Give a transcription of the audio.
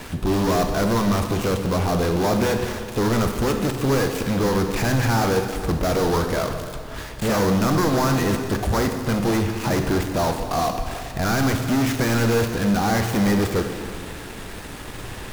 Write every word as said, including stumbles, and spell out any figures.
blew up. Everyone messaged us about how they loved it. So we're going to flip the switch and go over ten habits for better workouts. Yeah. So number one is to quite simply hype yourself up. And I'm a huge fan of this, and I actually made this a